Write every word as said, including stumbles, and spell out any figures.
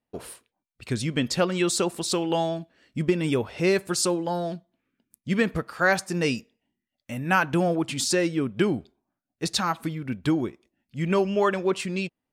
because you've been telling yourself for so long. You've been in your head for so long. You've been procrastinating and not doing what you say you'll do. It's time for you to do it. You know more than what you need.